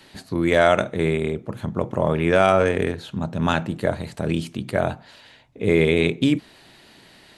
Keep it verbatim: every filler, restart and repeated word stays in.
estudiar, eh, por ejemplo, probabilidades, matemáticas, estadística, eh, y